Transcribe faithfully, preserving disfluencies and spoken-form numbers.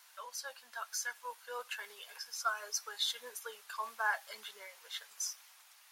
It also conducts several field training exercises where students lead combat engineering missions.